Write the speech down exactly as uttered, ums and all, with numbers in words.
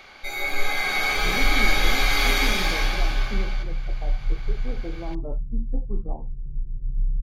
Aquesta posició és de Joan Baptista Pujol.